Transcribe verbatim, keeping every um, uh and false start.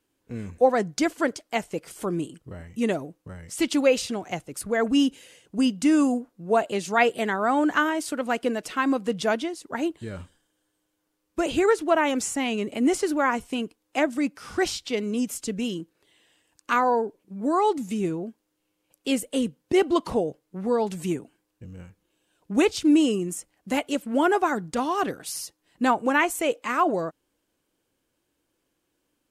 mm. or a different ethic for me, right. you know, right. situational ethics where we we do what is right in our own eyes, sort of like in the time of the judges, right? Yeah. But here is what I am saying, and, and this is where I think every Christian needs to be. Our worldview is a biblical worldview, Amen. Which means that if one of our daughters, now when I say our,